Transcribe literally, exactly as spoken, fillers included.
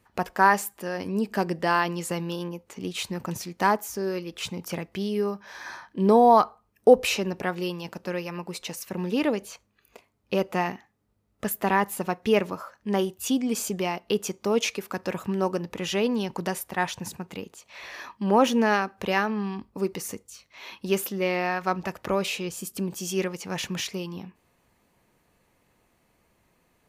Подкаст никогда не заменит личную консультацию, личную терапию, но общее направление, которое я могу сейчас сформулировать, это постараться, во-первых, найти для себя эти точки, в которых много напряжения, куда страшно смотреть. Можно прям выписать, если вам так проще систематизировать ваше мышление.